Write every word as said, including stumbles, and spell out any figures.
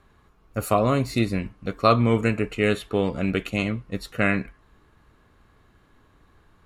The following season, the club moved into Tiraspol and became its current.